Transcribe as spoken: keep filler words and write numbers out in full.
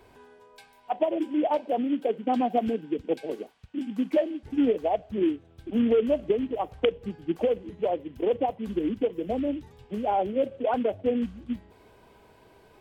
Apparently, after Minister Chikamasa made the proposal, it became clear that uh, we were not going to accept it because it was brought up in the heat of the moment. We are yet to understand it.